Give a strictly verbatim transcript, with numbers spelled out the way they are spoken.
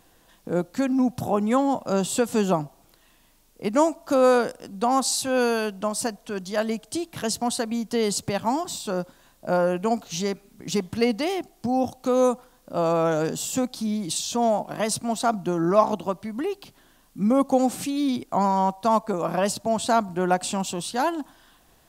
euh, que nous prenions euh, ce faisant. Et donc, euh, dans, ce, dans cette dialectique responsabilité-espérance, euh, donc j'ai plaidé pour que euh, ceux qui sont responsables de l'ordre public me confient en tant que responsable de l'action sociale